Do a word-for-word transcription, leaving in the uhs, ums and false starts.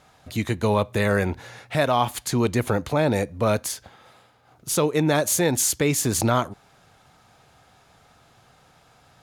You could go up there and head off to a different planet, but so in that sense, space is not